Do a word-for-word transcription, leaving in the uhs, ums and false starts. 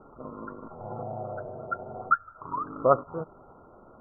Buster